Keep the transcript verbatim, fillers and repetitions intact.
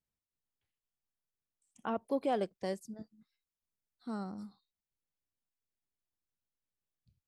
आपको क्या लगता है इसमें? हाँ।